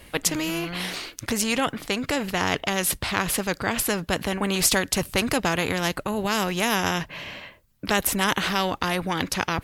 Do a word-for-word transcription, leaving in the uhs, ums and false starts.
to me, because you don't think of that as passive aggressive, but then when you start to think about it, you're like, oh wow, yeah, that's not how I want to operate.